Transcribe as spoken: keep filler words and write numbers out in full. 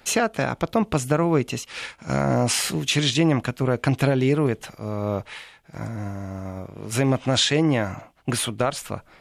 Десятое, а потом поздоровайтесь э, с учреждением, которое контролирует э, э, взаимоотношения государства